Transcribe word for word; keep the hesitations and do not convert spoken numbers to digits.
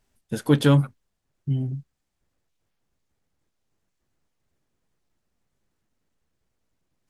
Te escucho. Mm.